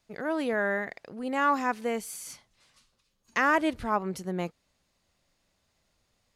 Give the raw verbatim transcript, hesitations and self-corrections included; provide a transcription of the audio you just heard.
earlier, we now have this added problem to the mix.